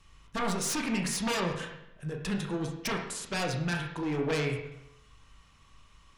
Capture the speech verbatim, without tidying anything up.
There was a sickening smell, and the tentacles jerked spasmodically away.